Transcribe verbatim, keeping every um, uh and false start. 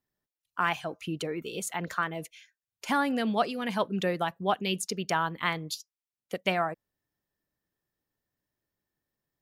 I help you do this, and kind of telling them what you want to help them do, like what needs to be done, and that they're okay.